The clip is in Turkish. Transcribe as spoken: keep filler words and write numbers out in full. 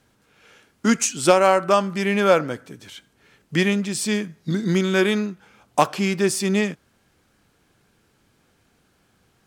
Üç zarardan birini vermektedir. Birincisi, müminlerin akidesini